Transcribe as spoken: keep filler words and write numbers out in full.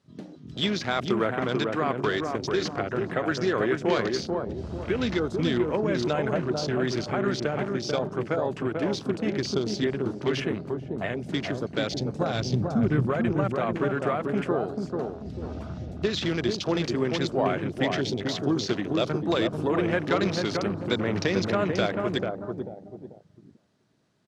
Use half the recommended drop rate since this pattern covers the area twice. Billy Goat's new O S nine hundred series is hydrostatically self-propelled to reduce fatigue associated with pushing, and features a best-in-class intuitive right and left operator drive controls. This unit is twenty-two inches wide and features an exclusive eleven blade floating head cutting system that maintains contact with the